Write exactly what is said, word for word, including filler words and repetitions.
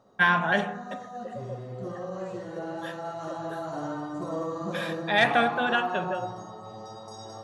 À vậy. Ê, tôi tôi đang tưởng tượng